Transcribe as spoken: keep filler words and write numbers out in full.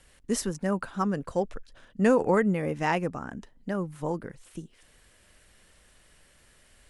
This was no common culprit, no ordinary vagabond, no vulgar thief.